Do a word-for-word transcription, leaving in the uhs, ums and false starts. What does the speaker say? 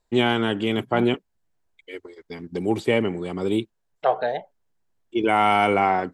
aquí en España, de, de Murcia, y me mudé a Madrid. Ok. Y la, la